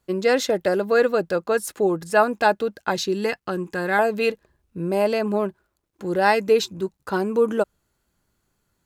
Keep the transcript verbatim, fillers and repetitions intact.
Challenger shuttle वयर वतकच स्फोट जावन तातूंत आशिल्ले अंतराळवीर मेले म्हूण पुराय देश दुख्खान बुडलो.